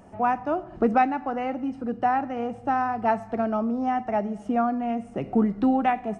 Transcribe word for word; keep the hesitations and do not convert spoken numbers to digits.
Pues van a poder disfrutar de esta gastronomía, tradiciones, cultura que